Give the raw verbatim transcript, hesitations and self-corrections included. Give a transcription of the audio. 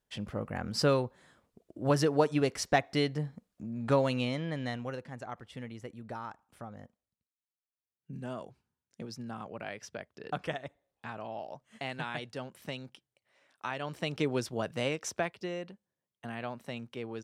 program. So was it what you expected going in? And then what are the kinds of opportunities that you got from it? No, it was not what I expected. Okay. At all. And I don't think, I don't think it was what they expected. And I don't think it was